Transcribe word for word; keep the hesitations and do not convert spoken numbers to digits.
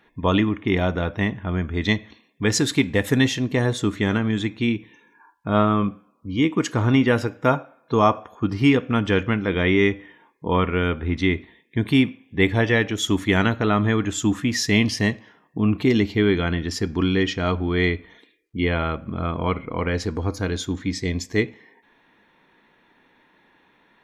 بالی would کے یاد آتے ہیں ہمیں بھیجیں. ویسے اس کی ڈیفینیشن کیا ہے صوفیانہ میوزک کی, آ, یہ کچھ کہا نہیں جا سکتا, تو آپ خود ہی اپنا ججمنٹ لگائیے اور بھیجیے, کیونکہ دیکھا جائے جو صوفیانہ کلام ہے وہ جو صوفی سینٹس ہیں ان کے لکھے ہوئے گانے, جیسے بلے شاہ ہوئے یا اور اور ایسے بہت سارے صوفی سینٹس تھے,